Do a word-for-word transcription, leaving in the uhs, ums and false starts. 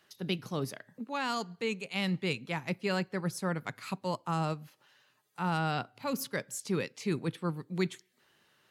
the big closer. Well, big and big. Yeah. I feel like there were sort of a couple of uh, postscripts to it too, which were, which